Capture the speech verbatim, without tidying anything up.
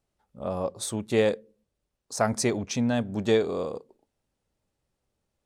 sú tie sankcie účinné? Bude